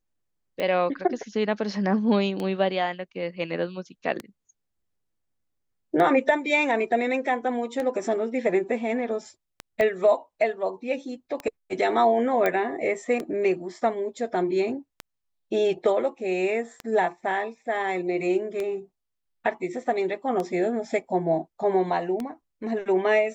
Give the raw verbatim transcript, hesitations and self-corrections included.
pero creo que sí soy una persona muy, muy variada en lo que es géneros musicales. No, a mí también, a mí también me encanta mucho lo que son los diferentes géneros. El rock, el rock viejito que llama uno, ¿verdad? Ese me gusta mucho también. Y todo lo que es la salsa, el merengue, artistas también reconocidos, no sé, como, como Maluma. Maluma es